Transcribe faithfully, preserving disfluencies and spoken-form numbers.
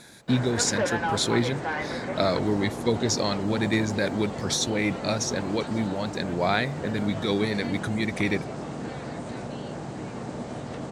egocentric persuasion, uh, where we focus on what it is that would persuade us and what we want and why, and then we go in and we communicate it